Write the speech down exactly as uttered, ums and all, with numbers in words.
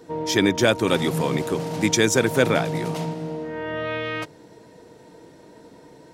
Sceneggiato radiofonico di Cesare Ferrario.